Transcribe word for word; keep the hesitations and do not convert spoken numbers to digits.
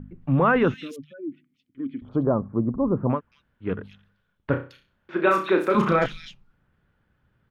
майя стала ставить против цыганства гипноза шаманские веры. Так цыганская старушка